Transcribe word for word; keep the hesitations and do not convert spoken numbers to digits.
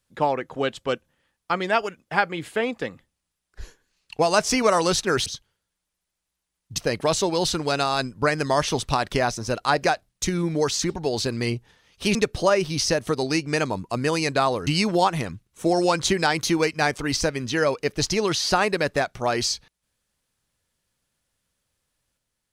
called it quits. But, I mean, that would have me fainting. Well, let's see what our listeners think. Russell Wilson went on Brandon Marshall's podcast and said, I've got two more Super Bowls in me. He's to play, he said, for the league minimum, a million dollars. Do you want him? four one two, nine two eight, nine three seven zero. If the Steelers signed him at that price,